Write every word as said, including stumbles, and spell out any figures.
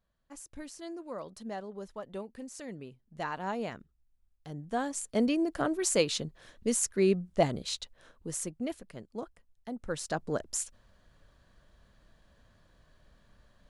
Last person in the world to meddle with what don't concern me, that I am. And thus, ending the conversation, Miss Screeb vanished, with significant look and pursed up lips.